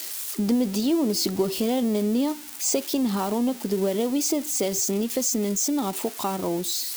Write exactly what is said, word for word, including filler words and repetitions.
Teddem-d yiwen seg wakraren-nni, sakin Haṛun akked warraw-is ad ssersen ifassen-nsen ɣef uqerru-s.